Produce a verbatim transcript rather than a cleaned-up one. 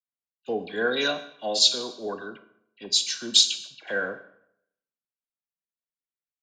Bulgaria also ordered its troops to prepare